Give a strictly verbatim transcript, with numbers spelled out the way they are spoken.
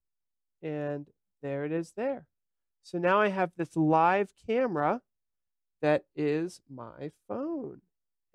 And there it is there. So now I have this live camera that is my phone.